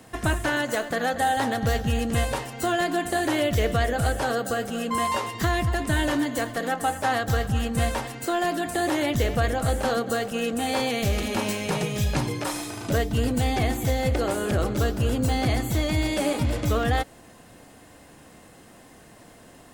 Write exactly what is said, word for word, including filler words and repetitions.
पता जातरा दालन बगी में थोड़ा गोटो रेडे बार अत बगी में हाट दालन जातरा पता बगी में थोड़ा गोटो रेडे बार अत बगी में बगी में से गरम बगी में से कोड़ा